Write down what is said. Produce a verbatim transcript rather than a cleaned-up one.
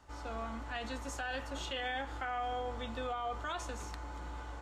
So um, I just decided to share how we do our process.